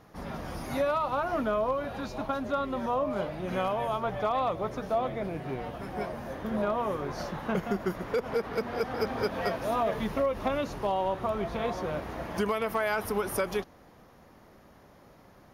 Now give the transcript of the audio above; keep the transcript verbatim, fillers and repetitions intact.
Yeah, I don't know. It just depends on the moment, you know? I'm a dog. What's a dog gonna do? Who knows? Oh, if you throw a tennis ball, I'll probably chase it. Do you mind if I ask what subject?